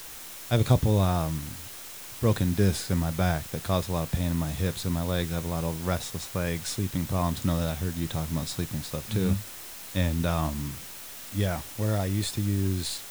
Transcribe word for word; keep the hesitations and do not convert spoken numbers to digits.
I have a couple um, broken discs in my back that cause a lot of pain in my hips and my legs. I have a lot of restless legs, sleeping problems. I know that I heard you talking about sleeping stuff too. Mm-hmm. And um, yeah, where I used to use